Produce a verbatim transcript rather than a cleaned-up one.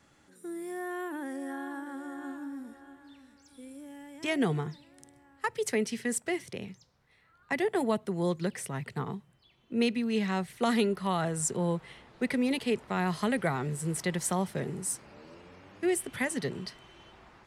Dear Norma, happy twenty-first birthday. I don't know what the world looks like now. Maybe we have flying cars, or we communicate via holograms instead of cell phones. Who is the president?